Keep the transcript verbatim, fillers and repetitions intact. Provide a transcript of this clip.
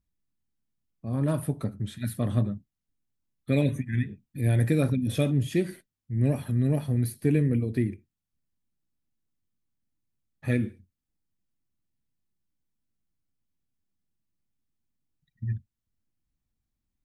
اه لا فكك، مش عايز فرهدة. خلاص يعني يعني كده هتبقى شرم الشيخ، نروح نروح ونستلم من الاوتيل. حلو.